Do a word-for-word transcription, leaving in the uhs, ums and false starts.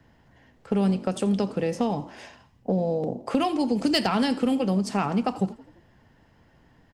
그러니까 좀 더 그래서 어 그런 부분 근데 나는 그런 걸 너무 잘 아니까 걱